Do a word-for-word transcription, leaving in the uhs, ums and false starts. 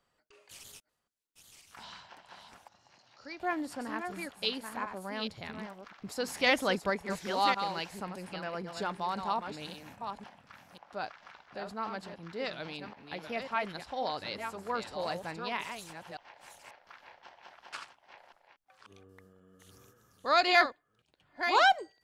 Creeper, I'm just gonna have to ASAP around him. I'm so scared to like break this block and like something's gonna like jump on top of me. But there's not much I can do. I mean, I can't hide in this hole all day. It's the worst hole I've done yet. We're out here! Run!